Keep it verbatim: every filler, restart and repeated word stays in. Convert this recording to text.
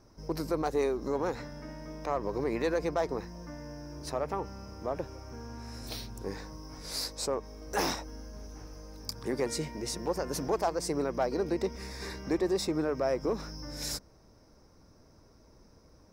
उता त माथिकोमा टावर भएकोमा हिँडेर राखेँ बाइकमा छरा ठाउँ बाटो सो यु क्यान see this both are both are the similar bike होइन दुइटै दुइटै चाहिँ सिमिलर बाइक हो